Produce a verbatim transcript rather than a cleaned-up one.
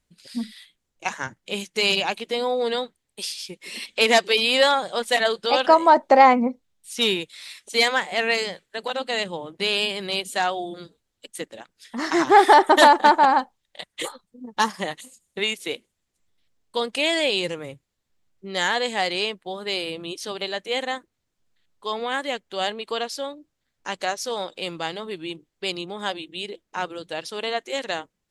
Ajá, este, aquí tengo uno. El apellido, o sea, el Es autor, como extraño. sí, se llama, eh, re- recuerdo que dejó, de Nesaún, etcétera. Ajá, ajá. Dice, ¿con qué he de irme? Nada dejaré en pos de mí sobre la tierra. ¿Cómo ha de actuar mi corazón? ¿Acaso en vano vivi- venimos a vivir, a brotar sobre la tierra?